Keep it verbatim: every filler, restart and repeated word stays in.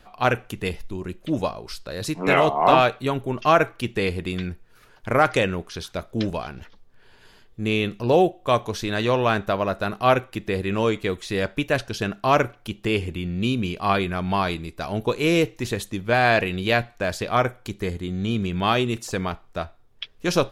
arkkitehtuurikuvausta, ja sitten Jaa. ottaa jonkun arkkitehdin rakennuksesta kuvan, niin loukkaako siinä jollain tavalla tämän arkkitehdin oikeuksia, ja pitäisikö sen arkkitehdin nimi aina mainita? Onko eettisesti väärin jättää se arkkitehdin nimi mainitsematta, jos ottaa